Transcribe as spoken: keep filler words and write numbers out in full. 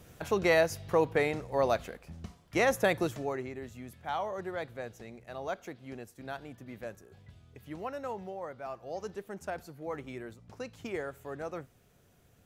Natural gas, propane, or electric. Gas tankless water heaters use power or direct venting, and electric units do not need to be vented. If you want to know more about all the different types of water heaters, click here for another